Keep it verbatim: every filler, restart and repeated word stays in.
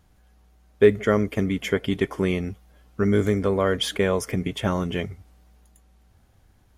Big drum can be tricky to clean; removing the large scales can be challenging.